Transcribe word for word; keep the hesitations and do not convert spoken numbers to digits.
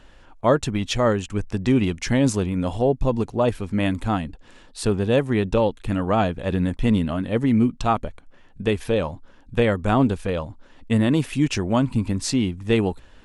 are to be charged with the duty of translating the whole public life of mankind, so that every adult can arrive at an opinion on every moot topic. They fail, they are bound to fail. In any future one can conceive, they will